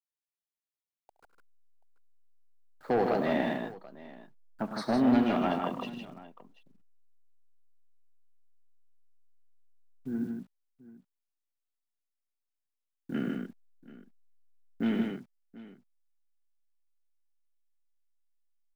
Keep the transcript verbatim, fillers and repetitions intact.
そうだね。なんかそんなにはないかもしれない。うん。うん。うん。うん。